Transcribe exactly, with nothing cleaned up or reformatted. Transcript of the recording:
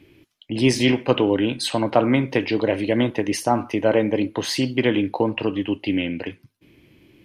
Gli sviluppatori sono talmente geograficamente distanti da rendere impossibile l'incontro di tutti i membri.